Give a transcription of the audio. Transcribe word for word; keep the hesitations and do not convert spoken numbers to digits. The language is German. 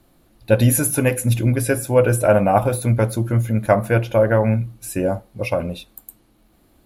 Da dieses zunächst nicht umgesetzt wurde, ist eine Nachrüstung bei zukünftigen Kampfwertsteigerungen sehr wahrscheinlich.